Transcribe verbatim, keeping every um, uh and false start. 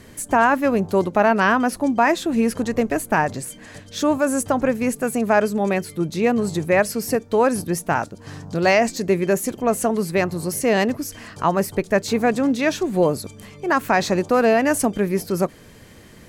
Estável em todo o Paraná, mas com baixo risco de tempestades. Chuvas estão previstas em vários momentos do dia nos diversos setores do estado. No leste, devido à circulação dos ventos oceânicos, há uma expectativa de um dia chuvoso. E na faixa litorânea são previstos